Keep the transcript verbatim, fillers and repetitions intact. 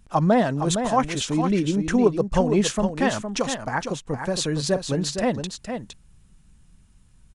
A man was cautiously leading two of the ponies from camp just back of Professor Zeppelin's tent.